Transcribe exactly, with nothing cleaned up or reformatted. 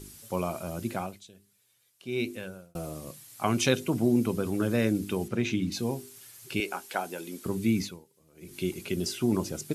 uh, di calce che uh, a un certo punto, per un evento preciso che accade all'improvviso e che, che nessuno si aspettava,